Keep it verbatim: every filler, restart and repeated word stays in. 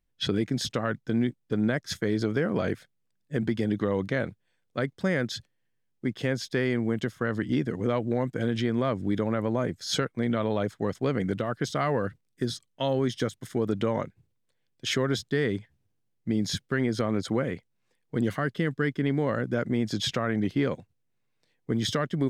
so they can start the new, the next phase of their life and begin to grow again. Like plants, we can't stay in winter forever either. Without warmth, energy, and love, we don't have a life, certainly not a life worth living. The darkest hour is always just before the dawn. The shortest day means spring is on its way. When your heart can't break anymore, that means it's starting to heal. When you start to move